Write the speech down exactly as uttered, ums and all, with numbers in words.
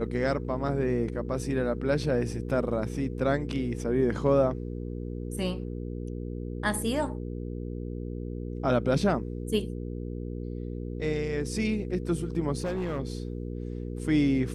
Lo que garpa más de capaz ir a la playa es estar así, tranqui, salir de joda. Sí. ¿Has ido? ¿A la playa? Sí. Eh, sí, estos últimos años fui...